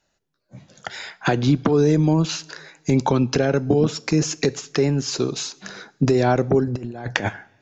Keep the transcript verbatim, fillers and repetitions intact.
Allí podemos encontrar bosques extensos de árbol de laca.